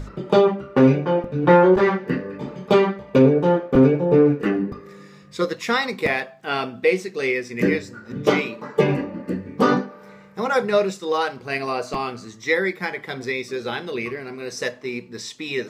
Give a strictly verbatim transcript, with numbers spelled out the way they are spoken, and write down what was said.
So the China Cat um, basically is, you know, here's the G. And what I've noticed a lot in playing a lot of songs is Jerry kind of comes in, he says, I'm the leader, and I'm going to set the, the speed of the